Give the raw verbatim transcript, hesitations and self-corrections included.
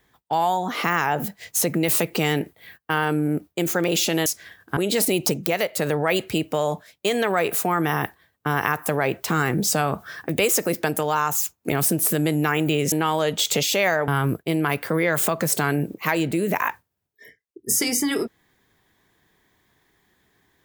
all have significant um, information. We just need to get it to the right people in the right format uh, at the right time. So I've basically spent the last, you know, since the mid nineties, knowledge to share um, in my career focused on how you do that. So you said it